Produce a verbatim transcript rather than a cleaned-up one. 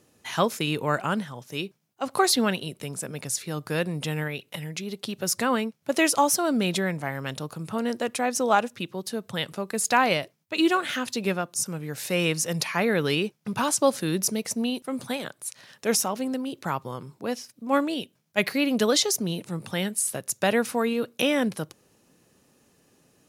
healthy or unhealthy. Of course, we want to eat things that make us feel good and generate energy to keep us going, but there's also a major environmental component that drives a lot of people to a plant-focused diet. But you don't have to give up some of your faves entirely. Impossible Foods makes meat from plants. They're solving the meat problem with more meat by creating delicious meat from plants that's better for you and the